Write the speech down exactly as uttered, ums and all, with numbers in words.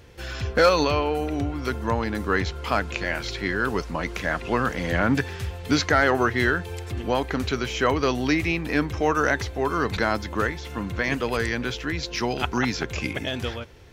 Hello, the Growing in Grace podcast here with Mike Kapler and this guy over here. Welcome to the show, the leading importer-exporter of God's grace from Vandelay Industries, Joel Brueseke. Vandelay.